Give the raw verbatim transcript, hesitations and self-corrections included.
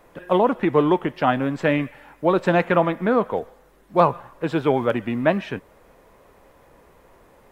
A lot of people look at China and saying, well, it's an economic miracle. Well, as has already been mentioned,